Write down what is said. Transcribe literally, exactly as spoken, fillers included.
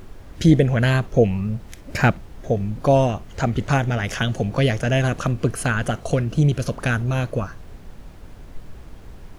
พี่เป็นหัวหน้าผมครับผมก็ทำผิดพลาดมาหลายครั้งผมก็อยากจะได้รับคำปรึกษาจากคนที่มีประสบการณ์มากกว่า